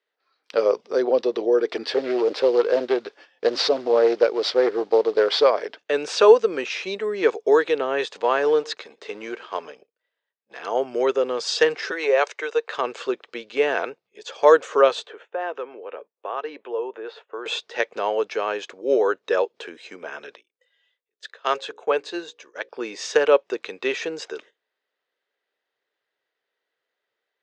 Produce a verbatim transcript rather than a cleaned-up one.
Uh, they wanted the war to continue until it ended in some way that was favorable to their side. And so the machinery of organized violence continued humming. Now, more than a century after the conflict began, it's hard for us to fathom what a body blow this first technologized war dealt to humanity. Its consequences directly set up the conditions that